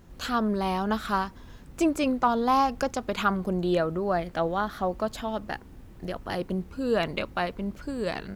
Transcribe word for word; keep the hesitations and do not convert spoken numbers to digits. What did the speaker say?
ทำแล้วนะคะจริงๆตอนแรกก็จะไปทำคนเดียวด้วยแต่ว่าเขาก็ชอบแบบเดี๋ยวไปเป็นเพื่อนเดี๋ยวไปเป็นเพื่อน